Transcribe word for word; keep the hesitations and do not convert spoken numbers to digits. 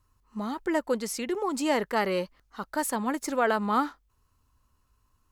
மாப்பிள கொஞ்சம் சிடுமூஞ்சியா இருக்காரே, அக்கா சமாளிச்சிருவாளாம்மா?